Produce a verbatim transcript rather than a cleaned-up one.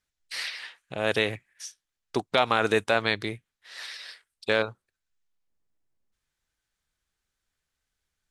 अरे, तुक्का मार देता मैं भी। चल।